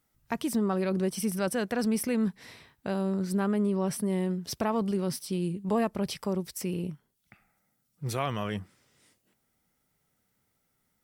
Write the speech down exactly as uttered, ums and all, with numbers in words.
Aký sme mali rok dvetisícdvadsať? A teraz myslím znamení vlastne spravodlivosti, boja proti korupcii. Zaujímavý.